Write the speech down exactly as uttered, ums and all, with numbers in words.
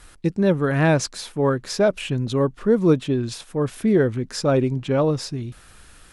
It never asks for exceptions or privileges for fear of exciting jealousy.